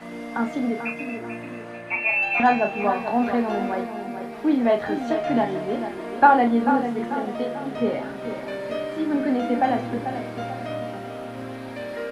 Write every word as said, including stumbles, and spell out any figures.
Ainsi, le général va pouvoir rentrer dans le noyau, où il va être circularisé par la liaison de ses extrémités I P R. Si vous ne connaissez pas la structure,